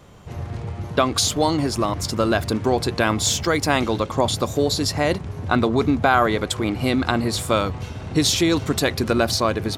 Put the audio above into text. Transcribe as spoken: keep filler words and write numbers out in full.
Dunk swung his lance to the left and brought it down straight-angled across the horse's head and the wooden barrier between him and his foe. His shield protected the left side of his